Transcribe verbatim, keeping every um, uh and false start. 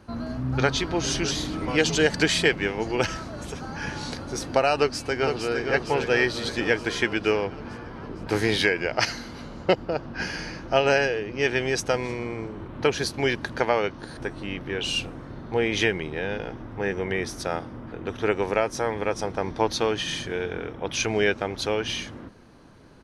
Racibórz już jeszcze jak do siebie w ogóle. To jest paradoks tego, że jak można jeździć jak do siebie do, do więzienia. Ale nie wiem, jest tam... To już jest mój kawałek taki, wiesz, mojej ziemi, nie? Mojego miejsca, do którego wracam. Wracam tam po coś, otrzymuję tam coś.